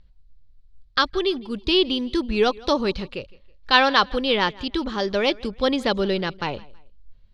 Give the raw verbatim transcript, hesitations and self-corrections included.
আপুনি গোটেই দিনটো বিৰক্ত হৈ থাকে কাৰণ আপুনি ৰাতিটো ভালদৰে টোপনি যাবলৈ নাপায়।